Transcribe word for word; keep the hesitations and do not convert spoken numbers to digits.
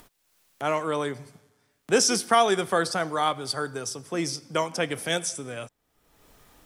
I don't really, this is probably the first time Rob has heard this, so please don't take offense to this.